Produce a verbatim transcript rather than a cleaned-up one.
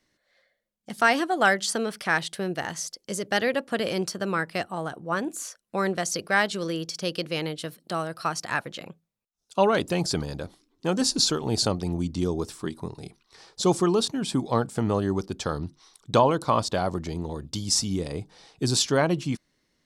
If I have a large sum of cash to invest, is it better to put it into the market all at once or invest it gradually to take advantage of dollar cost averaging? All right, thanks, Amanda. Now, this is certainly something we deal with frequently. So for listeners who aren't familiar with the term, dollar cost averaging, or D C A, is a strategy